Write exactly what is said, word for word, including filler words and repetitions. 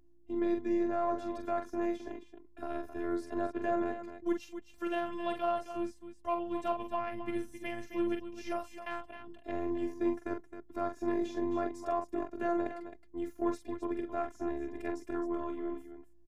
He made the analogy to vaccination. Uh, if there's an epidemic, which, which for them, like us, was, was probably top of mind because the Spanish flu had just happened. And you think that, that vaccination might stop the epidemic. You force people to get vaccinated against their will. You, you